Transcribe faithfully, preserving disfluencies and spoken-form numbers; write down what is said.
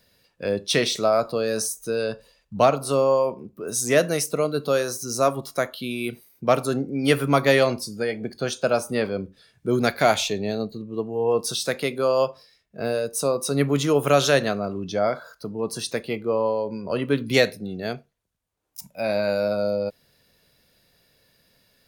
cieśla. To jest bardzo, z jednej strony to jest zawód taki bardzo niewymagający, tak jakby ktoś teraz, nie wiem, był na kasie, nie? No to, to było coś takiego, co, co nie budziło wrażenia na ludziach. To było coś takiego, oni byli biedni, nie? Eee...